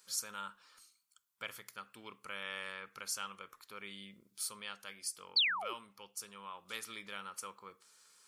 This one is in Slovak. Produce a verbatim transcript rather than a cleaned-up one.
Sena, perfektná túr pre, pre Sunweb, ktorý som ja takisto veľmi podceňoval, bez lídra na celkovej